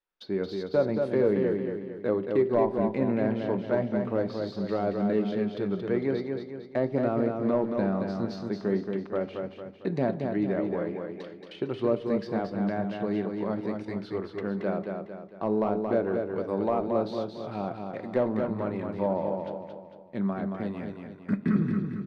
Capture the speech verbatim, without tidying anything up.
See, a stunning failure that would kick off an international banking crisis and drive the nation to the biggest economic meltdown since the Great Depression. Didn't have to be that way. Should have let things happen naturally, and I think things would have turned out a lot better with a lot less uh, government money involved, in my opinion.